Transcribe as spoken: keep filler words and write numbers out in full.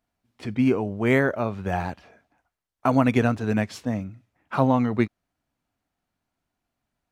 to be aware of that, I want to get on to the next thing. How long are we